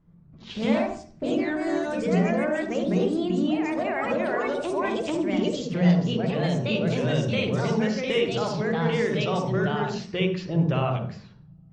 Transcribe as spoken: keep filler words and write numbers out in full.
Kids, finger foods, desserts, babies, beans, where are there are forty strips, steaks, steaks, steaks, burgers, steaks and dogs.